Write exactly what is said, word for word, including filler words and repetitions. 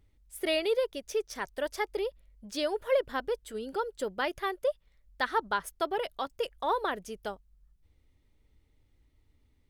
ଶ୍ରେଣୀରେ କିଛି ଛାତ୍ରଛାତ୍ରୀ ଯେଉଁଭଳି ଭାବେ ଚୁଇଙ୍ଗମ୍ ଚୋବାଇଥାନ୍ତି, ତାହା ବାସ୍ତବରେ ଅତି ଅମାର୍ଜିତ।